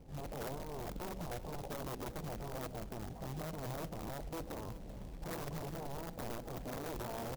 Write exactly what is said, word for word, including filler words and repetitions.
เขาบอกว่าถ้าถ่ายทางโควิดหรือถ่ายทางอะไรต่างๆทำให้เราไม่สามารถที่จะให้เราทำให้เราสามารถออกมาได้แล้ว